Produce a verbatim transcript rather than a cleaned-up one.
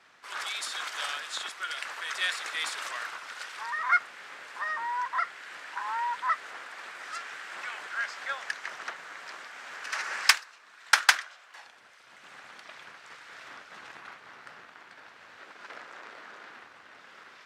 Decent. Uh, it's just been a fantastic day so far. Kill him, Chris. Kill him.